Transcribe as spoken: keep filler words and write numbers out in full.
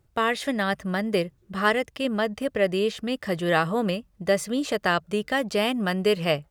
पार्श्वनाथ मंदिर भारत के मध्य प्रदेश में खजुराहो में दसवीं शताब्दी का जैन मंदिर है।